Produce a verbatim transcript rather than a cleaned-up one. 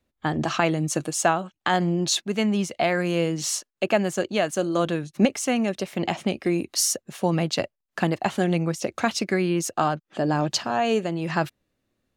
and the highlands of the south. And within these areas, again, there's a, yeah, there's a lot of mixing of different ethnic groups. Four major kind of ethno-linguistic categories are the Lao Tai, then you have